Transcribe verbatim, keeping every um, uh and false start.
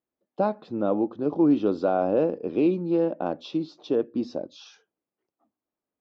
Tak nawuknychu hižo zahe rjenje a čisće pisać.